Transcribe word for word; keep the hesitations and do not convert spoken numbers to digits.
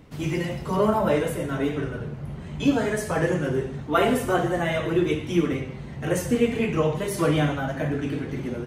ഇതിന് corona virus എന്നറിയപ്പെടുന്നത്. ഈ വൈറസ് പടരുന്നത് വൈറസ് ബാധിതനായ ഒരു വ്യക്തിയുടെ റെസ്പിറേറ്ററി ഡ്രോപ്ലെറ്റ്സ് വഴിയാണെന്നാണ് കണ്ടുപിടിക്കപ്പെട്ടിരിക്കുന്നത്.